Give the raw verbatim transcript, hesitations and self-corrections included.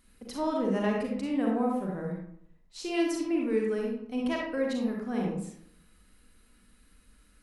I told her that I could do no more for her. She answered me rudely and kept urging her claims.